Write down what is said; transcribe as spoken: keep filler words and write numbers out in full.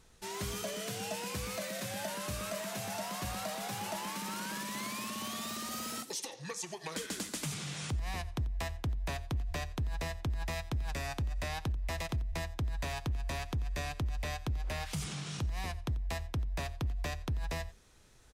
Stop messing with my head.